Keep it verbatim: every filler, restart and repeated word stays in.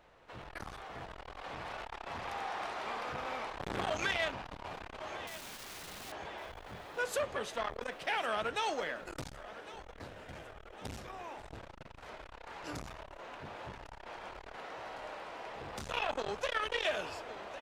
Oh, man! The superstar with a counter out of nowhere! Oh, there it is!